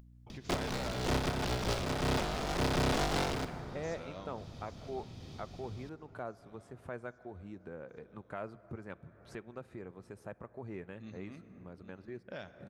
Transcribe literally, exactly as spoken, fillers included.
que faz a... É, então, a, co a corrida, no caso, se você faz a corrida, no caso, por exemplo, segunda-feira, você sai pra correr, né? Uhum. É isso? Mais ou menos isso? É.